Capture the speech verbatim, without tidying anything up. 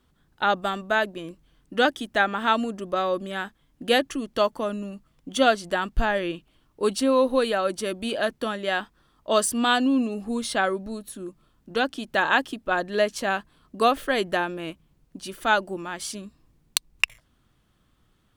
Alban Bagbin, Dókítà Mahamudu Bawumia, Gertrude Tokonu, George Dampare, Ojehoya Ojebi etɔ̃lia, Osmanu Nuhu Sharubutu, Dókítà Akipad Lecha, Godfrey Dame, Jifa Gomashi.